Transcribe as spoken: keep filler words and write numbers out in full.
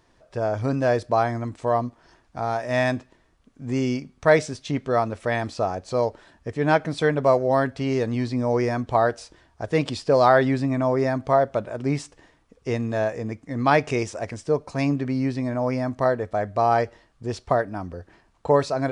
uh, Hyundai is buying them from, uh, and the price is cheaper on the Fram side. So if you're not concerned about warranty and using O E M parts, I think you still are using an O E M part, but at least in uh, in, the, in my case, I can still claim to be using an O E M part if I buy this part number. Of course, I'm going